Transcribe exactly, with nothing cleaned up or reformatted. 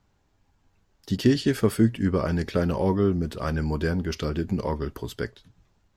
Die Kirche verfügt über eine kleine Orgel mit einem modern gestalteten Orgelprospekt.